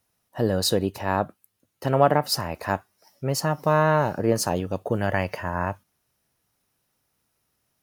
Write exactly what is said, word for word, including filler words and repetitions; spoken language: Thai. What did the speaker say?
ฮัลโหลสวัสดีครับธนวัฒน์รับสายครับไม่ทราบว่าเรียนสายอยู่กับคุณอะไรครับ